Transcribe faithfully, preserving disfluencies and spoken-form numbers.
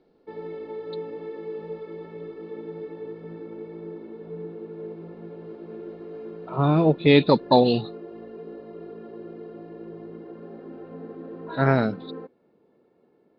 อ่าโอเคจบตรงอ่า